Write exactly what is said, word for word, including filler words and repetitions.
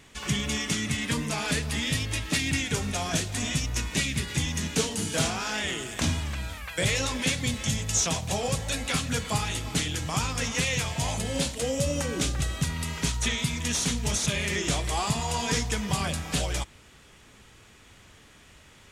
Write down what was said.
Vader med min guitar på den gamle vej mellem Mariager og Hobro. Til det sure sager var ikke mig.